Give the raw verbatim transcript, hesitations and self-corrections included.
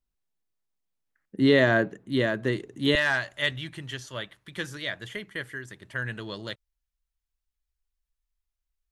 Yeah, yeah, they yeah, and you can just like because yeah, the shapeshifters they could turn into a lick